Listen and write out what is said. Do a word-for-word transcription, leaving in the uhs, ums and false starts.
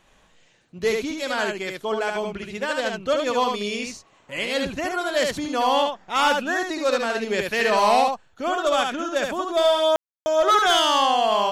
de Quique Márquez con la complicidad de Antonio Gomis. En el Cerro del Espino, Atlético de Madrid cero, Córdoba Club de Fútbol uno.